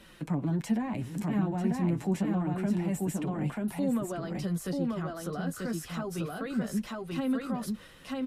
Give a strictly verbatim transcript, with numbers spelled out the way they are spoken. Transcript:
The problem today. Our Wellington reporter Lauren Crimp has the story. Former Wellington City Councillor Chris Kelby Freeman came across came